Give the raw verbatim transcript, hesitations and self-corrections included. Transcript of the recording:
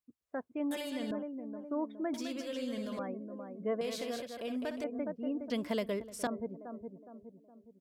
സസ്യങ്ങളിൽ നിന്നും സൂക്ഷ്മജീവികളിൽ നിന്നുമായി ഗവേഷകർ എൺപത്തെട്ട് ജീൻ ശൃംഖലകൾ സംഭരിച്ചു.